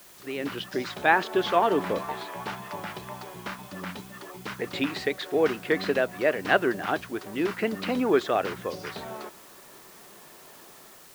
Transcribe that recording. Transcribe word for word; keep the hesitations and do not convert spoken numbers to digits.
The industry's fastest autofocus. The T six forty kicks it up yet another notch with new continuous autofocus.